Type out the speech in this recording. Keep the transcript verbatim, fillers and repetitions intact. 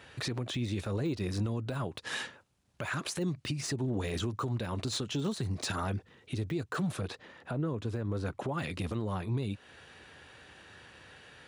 makes it much easier for ladies, no doubt. Perhaps them peaceable ways will come down to such as us in time. It'd be a comfort, I know, to them as are quiet given like me.